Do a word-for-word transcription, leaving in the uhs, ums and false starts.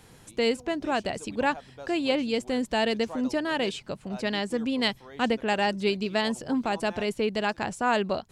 test pentru a te asigura că el este în stare de funcționare și că funcționează bine, a declarat J D Vance în fața presei de la Casa Albă.